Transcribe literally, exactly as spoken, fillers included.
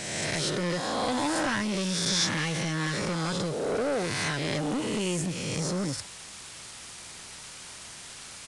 Ich bin vor allen Dingen zu schmeicheln nach dem Motto, oh, haben wir Buch gelesen, die Person ist